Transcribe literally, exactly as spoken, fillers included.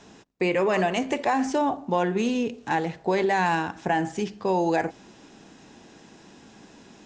Pero bueno, en este caso volví a la escuela Francisco Ugarteche